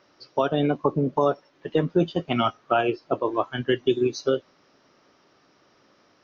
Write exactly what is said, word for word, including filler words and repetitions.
With water in a cooking pot, the temperature cannot rise above one hundred degrees Celsius.